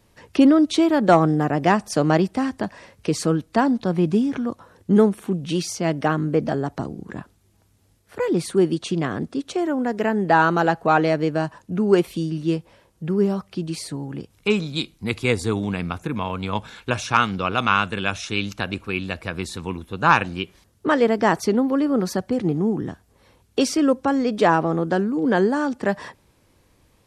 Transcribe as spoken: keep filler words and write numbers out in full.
che non c'era donna, ragazza o maritata che soltanto a vederlo non fuggisse a gambe dalla paura. Fra le sue vicinanti c'era una gran dama la quale aveva due figlie, due occhi di sole. Egli ne chiese una in matrimonio, lasciando alla madre la scelta di quella che avesse voluto dargli. Ma le ragazze non volevano saperne nulla e se lo palleggiavano dall'una all'altra